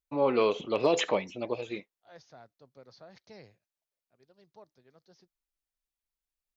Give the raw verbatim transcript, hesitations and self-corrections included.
como los, los Dogecoins, una cosa así. Ah, exacto, pero ¿sabes qué? A mí no me importa, yo no estoy haciendo